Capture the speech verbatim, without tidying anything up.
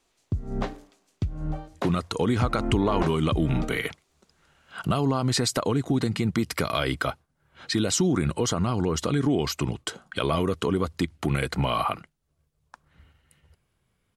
Ikkunat oli hakattu laudoilla umpeen. Naulaamisesta oli kuitenkin pitkä aika, sillä suurin osa nauloista oli ruostunut ja laudat olivat tippuneet maahan.